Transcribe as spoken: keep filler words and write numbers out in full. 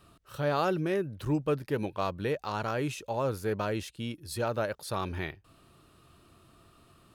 خیال میں دھروپد کے مقابلے آرائش اور زیبائش کی زیادہ اقسام ہیں۔